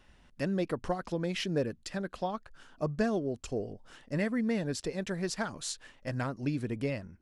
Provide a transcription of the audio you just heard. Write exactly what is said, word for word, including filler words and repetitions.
Then make a proclamation that at ten o'clock a bell will toll, and every man is to enter his house, and not leave it again.